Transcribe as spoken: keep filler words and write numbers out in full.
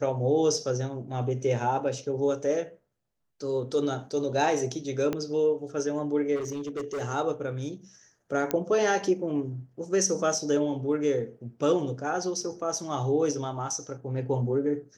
para almoço, fazer uma beterraba. Acho que eu vou até tô, tô, na, tô no gás aqui, digamos, vou, vou fazer um hambúrguerzinho de beterraba para mim, para acompanhar aqui com... Vou ver se eu faço daí um hambúrguer com pão, no caso, ou se eu faço um arroz, uma massa para comer com hambúrguer.